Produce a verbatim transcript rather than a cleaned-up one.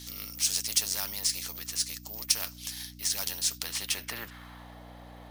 Što se tiče zamjenskih obiteljskih kuća, izgrađene su pedeset četiri,